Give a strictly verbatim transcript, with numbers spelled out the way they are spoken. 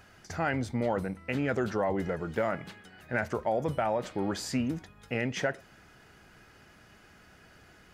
times more than any other draw we've ever done. And after all the ballots were received and checked,